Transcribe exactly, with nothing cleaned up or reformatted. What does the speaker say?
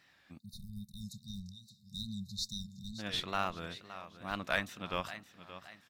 Ja, salade. Maar aan het eind van de dag